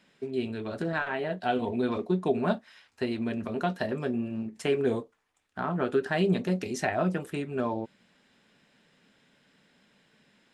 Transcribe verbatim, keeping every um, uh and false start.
Gì người vợ thứ hai á, ờ, một người vợ cuối cùng á, thì mình vẫn có thể mình xem được. Đó, rồi tôi thấy những cái kỹ xảo trong phim đồ